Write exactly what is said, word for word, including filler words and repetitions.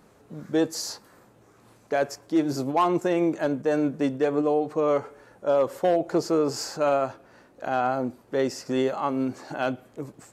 bits that gives one thing, and then the developer uh, focuses uh, uh, basically on uh,